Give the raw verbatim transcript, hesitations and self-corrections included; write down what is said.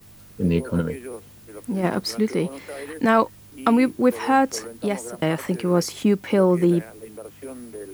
in the economy. Yeah, absolutely. Now, and we've, we've heard yesterday, I think it was Hugh Pill, the